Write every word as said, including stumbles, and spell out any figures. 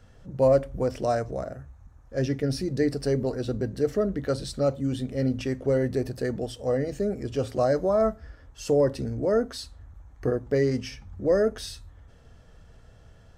but with Livewire. As you can see, data table is a bit different because it's not using any jQuery data tables or anything. It's just Livewire. Sorting works, per page works,